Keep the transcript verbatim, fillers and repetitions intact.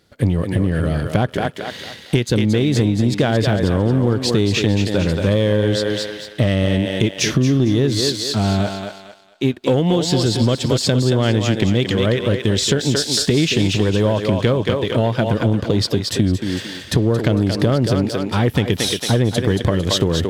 in your in your uh, factory. It's amazing. These guys have their own workstations that are theirs, and it truly is. Uh, it almost is as much of an assembly line as you can make it, right? Like there's certain stations where they all can go, but they all have their own place to to, to work on these guns, and I think it's I think it's a great part of the story.